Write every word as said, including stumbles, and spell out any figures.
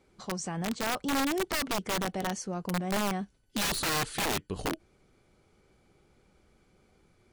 Rosana Joe e muito obrigada pela sua companhia. Eu sou Felipe Hu.